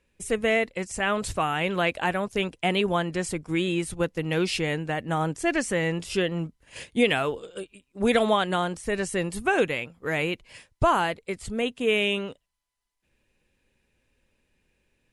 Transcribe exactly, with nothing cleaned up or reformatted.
of it, it sounds fine. Like, I don't think anyone disagrees with the notion that non-citizens shouldn't, you know, we don't want non-citizens voting, right? But it's making